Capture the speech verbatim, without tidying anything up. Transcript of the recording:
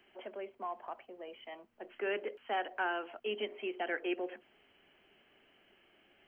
relatively small population, a good set of agencies that are able to